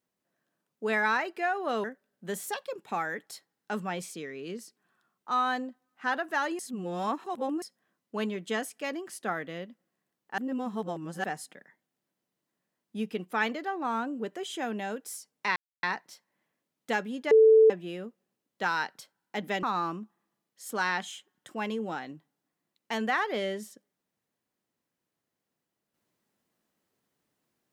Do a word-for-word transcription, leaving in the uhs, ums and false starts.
where I go over the second part of my series on how to value small homes when you're just getting started as an investor. You can find it along with the show notes at w w w dot adventure dot com slash twenty-one. And that is